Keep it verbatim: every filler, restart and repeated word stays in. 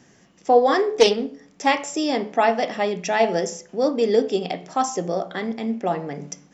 For one thing, taxi and private hire drivers will be looking at possible unemployment